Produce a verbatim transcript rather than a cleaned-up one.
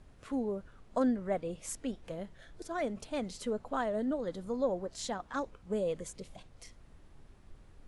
poor, unready speaker, but I intend to acquire a knowledge of the law which shall outweigh this defect.